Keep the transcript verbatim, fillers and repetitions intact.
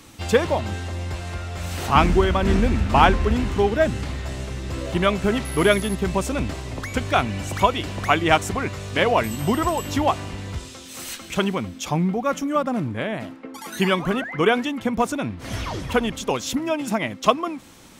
제공. 광고에만 있는 말뿐인 프로그램. 김영편입 노량진 캠퍼스는 특강, 스터디, 관리 학습을 매월 무료로 지원. 편입은 정보가 중요하다는데 김영편입 노량진 캠퍼스는 편입 지도 십 년 이상의 전문